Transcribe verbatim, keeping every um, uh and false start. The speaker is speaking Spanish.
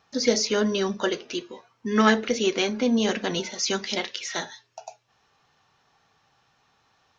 asociación ni un colectivo, no hay presidente ni organización jerarquizada.